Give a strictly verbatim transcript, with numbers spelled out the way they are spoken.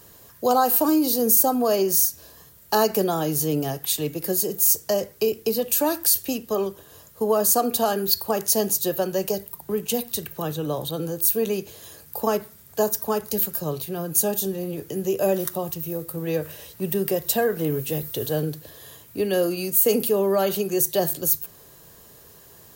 Well, I find it in some ways agonising, actually, because it's uh, it, it attracts people who are sometimes quite sensitive, and they get rejected quite a lot, and it's really quite that's quite difficult, you know. And certainly in, your, in the early part of your career, you do get terribly rejected, and you know you think you're writing this deathless